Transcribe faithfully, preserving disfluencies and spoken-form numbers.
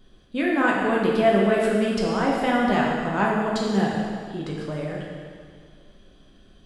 "You're not going to get away from me till I've found out what I want to know," he declared.